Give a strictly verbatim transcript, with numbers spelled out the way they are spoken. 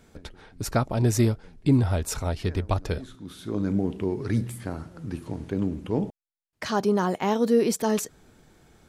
Es gab eine sehr inhaltsreiche Debatte. Kardinal Erdő ist als